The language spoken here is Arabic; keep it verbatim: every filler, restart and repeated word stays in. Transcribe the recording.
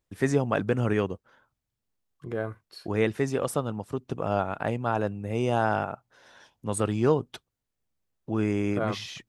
الفيزياء هم قلبينها رياضة. جامد. وهي الفيزياء اصلا المفروض تبقى قايمة على ان هي نظريات، فاهم. ومش